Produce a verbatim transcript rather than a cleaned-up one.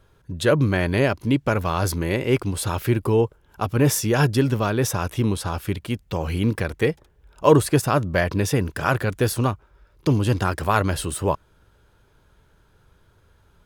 جب میں نے اپنی پرواز میں ایک مسافر کو اپنے سیاہ جلد والے ساتھی مسافر کی توہین کرتے اور اس کے ساتھ بیٹھنے سے انکار کرتے سنا تو مجھے ناگوار محسوس ہوا۔